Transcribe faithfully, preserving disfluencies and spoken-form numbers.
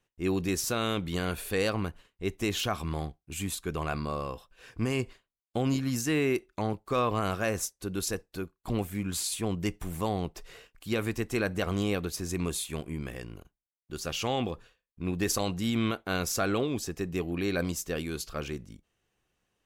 et au dessin bien ferme, était charmant jusque dans la mort. Mais on y lisait encore un reste de cette convulsion d'épouvante qui avait été la dernière de ces émotions humaines. De sa chambre, nous descendîmes un salon où s'était déroulée la mystérieuse tragédie.